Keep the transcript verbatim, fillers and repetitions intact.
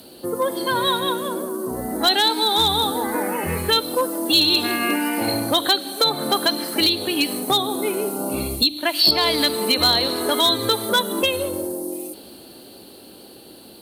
То, как вздох, то, как всхлип и стой, и прощально вздеваются воздух носки.